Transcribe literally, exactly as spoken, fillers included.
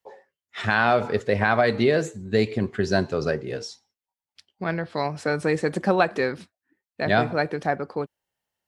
have, if they have ideas, they can present those ideas. Wonderful. So it's like I said, it's a collective, definitely yeah. a collective type of culture.